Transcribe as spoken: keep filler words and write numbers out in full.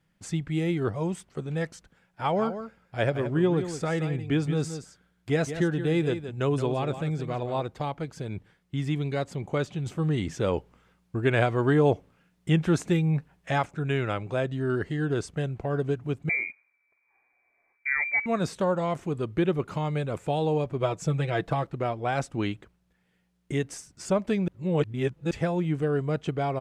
C P A, your host for the next hour. hour? I have I a have real, a real exciting, exciting business, business guest, guest here today, today that, that knows, knows a lot of things about, about a lot of topics, and he's even got some questions for me. So we're going to have a real interesting afternoon. I'm glad you're here to spend part of it with me. I want to start off with a bit of a comment, a follow-up about something I talked about last week. It's something that I didn't tell you very much about